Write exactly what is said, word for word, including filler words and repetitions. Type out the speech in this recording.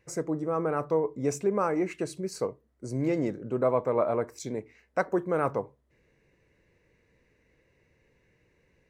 se podíváme na to, jestli má ještě smysl změnit dodavatele elektřiny. Tak pojďme na to.